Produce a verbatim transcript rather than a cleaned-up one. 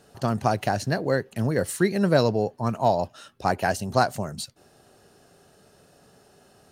On Podcast Network, and we are free and available on all podcasting platforms.